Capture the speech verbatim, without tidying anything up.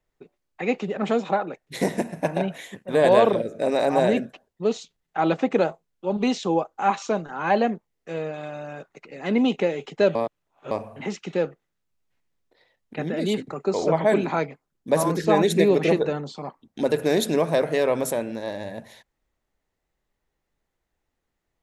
حاجات كتير انا مش عايز احرق لك. فاهمني؟ لا لا الحوار خلاص، انا عميق. انا بص، على فكره ون بيس هو احسن عالم آه انمي ككتاب، اه اه من حيث الكتاب، كتاليف، ماشي. كقصه، هو ككل حلو، حاجه. بس ما فانصحك تقنعنيش بيه انك بتروح، وبشده يعني الصراحه. ما تقنعنيش ان الواحد هيروح يقرا مثلا